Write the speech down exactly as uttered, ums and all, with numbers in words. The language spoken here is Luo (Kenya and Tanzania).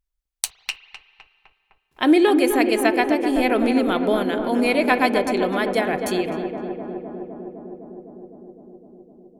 Amilo Gesa Gesa kata kihero Milly Mabona ong'ere kaka jatelo mar jaratiro.